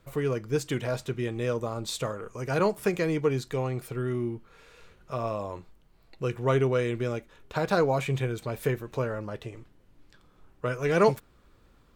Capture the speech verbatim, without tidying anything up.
for you, like, this dude has to be a nailed on starter. Like, I don't think anybody's going through, um, like, right away and being like, Ty Ty Washington is my favorite player on my team. Right? Like, I don't,